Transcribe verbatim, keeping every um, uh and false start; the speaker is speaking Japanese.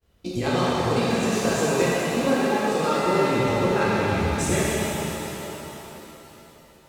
山を掘り崩したそうで、今でもその後を見ることができるんですね。